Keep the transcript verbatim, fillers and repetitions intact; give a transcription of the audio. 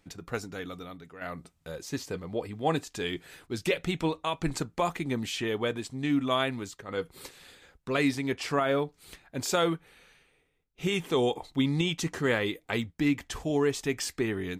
to the present-day London Underground uh, system. And what he wanted to do was get people up into Buckinghamshire, where this new line was kind of blazing a trail. And so he thought, we need to create a big tourist experience